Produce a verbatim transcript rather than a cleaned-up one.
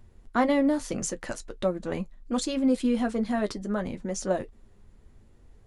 "I know nothing," said Cuthbert doggedly, "not even if you have inherited the money of Miss Loach."